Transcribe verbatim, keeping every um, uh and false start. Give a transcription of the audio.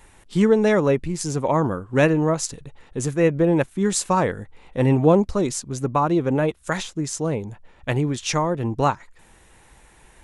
Here and there lay pieces of armor, red and rusted, as if they had been in a fierce fire, and in one place was the body of a knight freshly slain, and he was charred and black.